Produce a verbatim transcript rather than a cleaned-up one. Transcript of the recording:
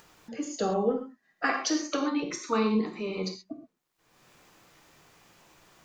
Pistol, actress Dominique Swain appeared.